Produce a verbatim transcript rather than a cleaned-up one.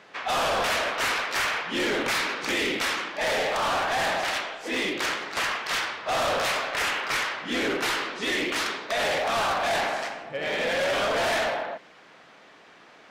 O U T A R S C O U T A R S.